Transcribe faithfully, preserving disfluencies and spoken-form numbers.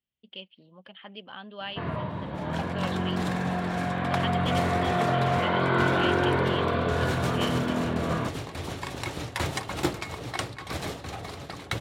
يكفي، ممكن حد يبقى عنده وعي في سن خمسة وعشرين وحد تاني في سن ستاشر سنة.